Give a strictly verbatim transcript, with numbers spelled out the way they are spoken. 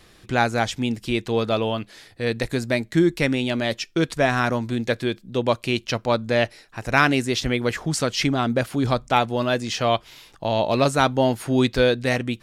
plázás mindkét oldalon, de közben kőkemény a meccs, ötvenhárom büntetőt dob a két csapat, de hát ránézésre még vagy húszat simán befújhattál volna, ez is a, a, a lazábban fújt derbi